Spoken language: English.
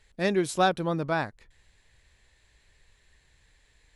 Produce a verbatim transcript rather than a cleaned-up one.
Andrews slapped him on the back.